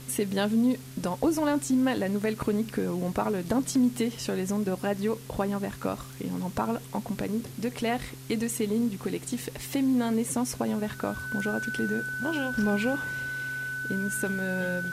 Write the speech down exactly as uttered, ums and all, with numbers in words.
C'est bienvenue dans Osons l'intime, la nouvelle chronique où on parle d'intimité sur les ondes de radio Royan-Vercors. Et on en parle en compagnie de Claire et de Céline du collectif Féminin Naissance Royan-Vercors. Bonjour à toutes les deux. Bonjour. Bonjour. Et nous sommes